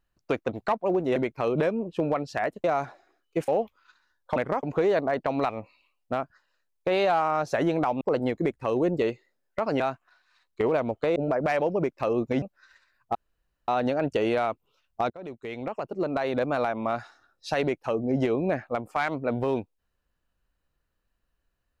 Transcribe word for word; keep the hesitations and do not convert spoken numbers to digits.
tuyệt tình cốc đó quý vị. Biệt thự đếm xung quanh xã cái, cái phố không này rất không khí ở đây trong lành đó. Cái uh, xã Diên Đồng rất là nhiều cái biệt thự quý anh chị, rất là nhiều, kiểu là một cái bảy ba bốn cái biệt thự. uh, uh, những anh chị uh, uh, có điều kiện rất là thích lên đây để mà làm uh, xây biệt thự nghỉ dưỡng nè, làm farm, làm vườn.